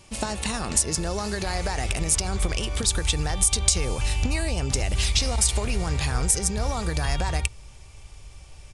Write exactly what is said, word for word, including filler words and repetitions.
Five pounds, is no longer diabetic, and is down from eight prescription meds to two. Miriam did. She lost forty-one pounds, is no longer diabetic,